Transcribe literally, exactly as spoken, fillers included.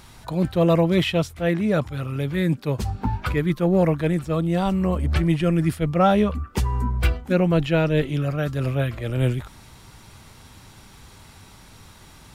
conto alla rovescia Stylia per l'evento che Vito War organizza ogni anno i primi giorni di febbraio per omaggiare il re del reggae,